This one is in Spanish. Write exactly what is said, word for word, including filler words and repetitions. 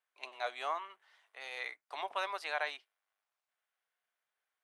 en avión, eh, ¿cómo podemos llegar ahí?